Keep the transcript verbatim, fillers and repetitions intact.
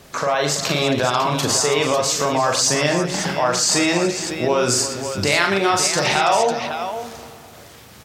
Christ came down to save us from our sin. Our sin was damning us to hell.